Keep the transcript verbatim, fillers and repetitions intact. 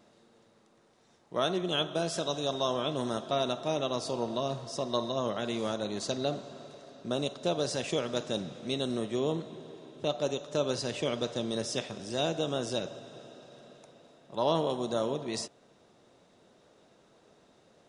وعن ابن عباس رضي الله عنهما قال قال رسول الله صلى الله عليه وآله وسلم: من اقتبس شعبة من النجوم فقد اقتبس شعبة من السحر زاد ما زاد. رواه أبو داود بإسناد